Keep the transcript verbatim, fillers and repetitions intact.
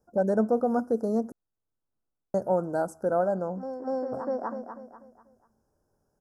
Cuando era un poco más pequeña, que ondas, pero ahora no.